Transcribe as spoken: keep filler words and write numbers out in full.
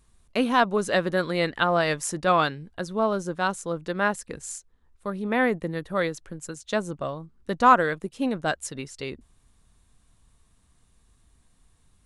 Ahab was evidently an ally of Sidon, as well as a vassal of Damascus, for he married the notorious princess Jezebel, the daughter of the king of that city-state.